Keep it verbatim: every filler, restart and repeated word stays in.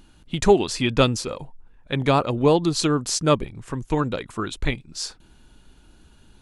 He told us he had done so, and got a well-deserved snubbing from Thorndyke for his pains.